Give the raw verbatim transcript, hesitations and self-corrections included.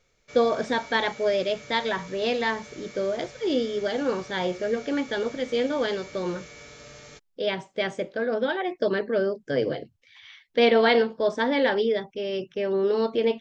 todo, o sea, para poder estar las velas y todo eso. Y bueno, o sea, eso es lo que me están ofreciendo. Bueno, toma, eh, as- te acepto los dólares, toma el producto y bueno. Pero bueno, cosas de la vida que, que uno tiene